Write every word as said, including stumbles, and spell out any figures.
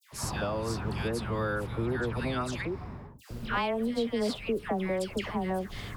sells goods or food or something on the street? I am taking a street vendor to kind of